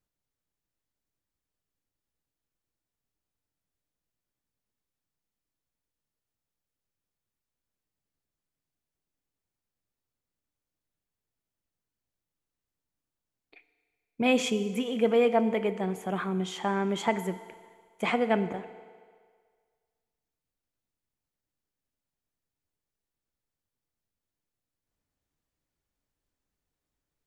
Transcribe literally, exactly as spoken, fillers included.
ماشي، دي ايجابيه جامده جدا الصراحه، مش ه... مش هكذب. دي حاجه جامده.